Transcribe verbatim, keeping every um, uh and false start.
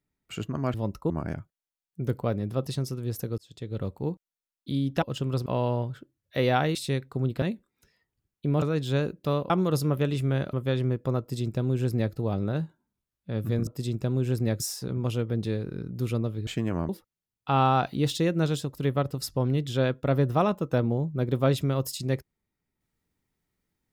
Przecież na masz wątku maja. Dokładnie, dwa tysiące dwudziestego trzeciego roku. I tam, o czym rozmawiamy, o A I, komunikacyjnej. I można powiedzieć, że to tam rozmawialiśmy, rozmawialiśmy ponad tydzień temu, już jest nieaktualne, więc mhm. tydzień temu już jest nieaktualne, może będzie dużo nowych się nie ma. A jeszcze jedna rzecz, o której warto wspomnieć, że prawie dwa lata temu nagrywaliśmy odcinek